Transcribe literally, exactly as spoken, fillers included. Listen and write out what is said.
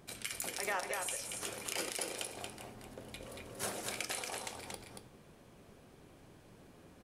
I got, I got this.